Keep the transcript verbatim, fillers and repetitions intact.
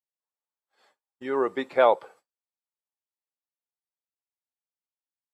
You're a big help.